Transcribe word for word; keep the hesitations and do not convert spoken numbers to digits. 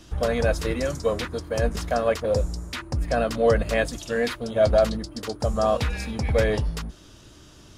playing in that stadium, but with the fans, it's kind of like a, it's kind of more enhanced experience when you have that many people come out to see you play.